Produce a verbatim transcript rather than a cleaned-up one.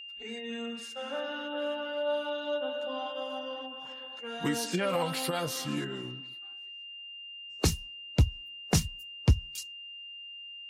We still don't trust you.